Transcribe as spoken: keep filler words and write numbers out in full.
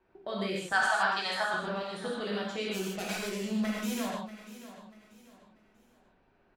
Odessa, stamattina è stato trovato sotto le macerie il cadavere di un bambino